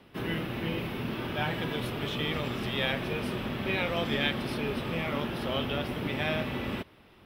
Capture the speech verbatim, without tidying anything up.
Move me back of this machine on the Z-axis, clean out all the axes, clean out all the sawdust that we had.